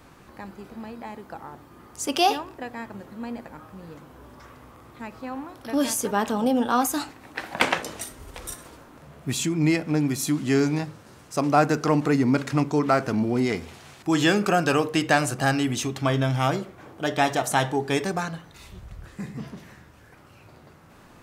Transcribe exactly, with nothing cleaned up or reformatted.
cầm thì thứ mấy đây được gọt xí kế nhóm ra ca cầm được thứ mấy này tặng học nghề hai nhóm ui xí ba thằng này mình lo sao vì siêu nhẹ nâng vì siêu dương á xong đây từ krom bây giờ mất không cô đây từ muối vậy bùi dương krom từ rốt ti tăng sát thanh đi vì siêu thứ mấy nâng hói đây cái chạm sai bùa kế tới ban à